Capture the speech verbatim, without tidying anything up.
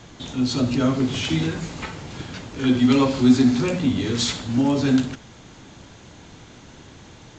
uh, Santiago de Chile, uh, developed within twenty years more than